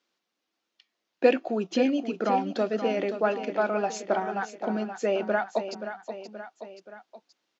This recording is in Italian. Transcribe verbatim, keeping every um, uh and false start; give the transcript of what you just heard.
Per cui tieniti pronto a vedere qualche parola strana, come zebra o